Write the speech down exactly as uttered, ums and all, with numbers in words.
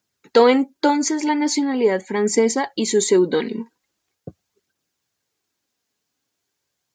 Adoptó entonces la nacionalidad francesa y su seudónimo.